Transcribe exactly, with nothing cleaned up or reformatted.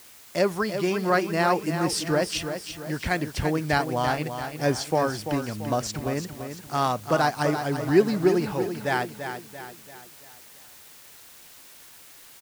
Every, Every game right now right in this stretch, stretch, you're kind of towing that line as far as being a must-win. Uh, but I, I, I really, really hope that